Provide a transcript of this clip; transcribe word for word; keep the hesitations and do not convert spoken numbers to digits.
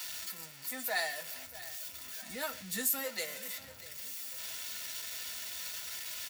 Ten five. Yep, just like that.